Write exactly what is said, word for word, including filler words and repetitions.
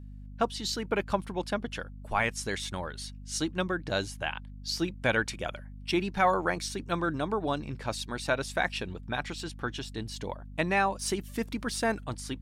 Helps you sleep at a comfortable temperature, quiets their snores. Sleep Number does that. Sleep better together. J D Power ranks Sleep Number number one in customer satisfaction with mattresses purchased in-store. And now, save fifty percent on Sleep